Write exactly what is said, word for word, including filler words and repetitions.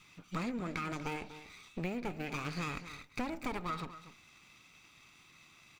பயம் உண்டானது. வீடு வீடாக தெரு தெருவாக